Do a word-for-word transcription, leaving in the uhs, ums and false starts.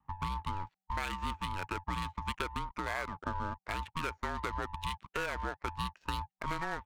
Beatles, mas enfim, até por isso fica bem claro como a inspiração da Moby Dick é a Moby Dick, sim. A menor